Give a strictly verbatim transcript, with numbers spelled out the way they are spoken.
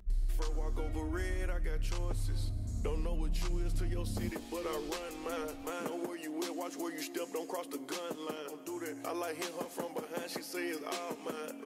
First walk over red, I got choices. Don't know what you is to your city, but I run mine. Mine. Know where you at, watch where you step, don't cross the gun line. Don't do that. I like hit her from behind, she say it's all mine.